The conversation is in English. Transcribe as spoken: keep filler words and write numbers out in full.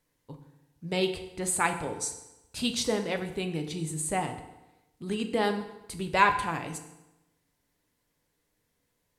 Make disciples. Teach them everything that Jesus said. Lead them to be baptized.